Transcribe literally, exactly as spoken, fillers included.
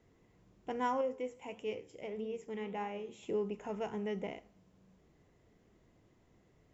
but now with this package at least when I die she will be covered under that